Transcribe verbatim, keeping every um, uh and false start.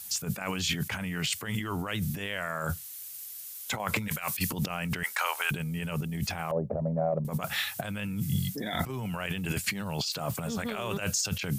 So that that was your kind of your spring. You were right there talking about people dying during COVID and, you know, the new tally coming out and blah, blah. And then yeah. boom, right into the funeral stuff. And I was mm-hmm. like, oh, that's such a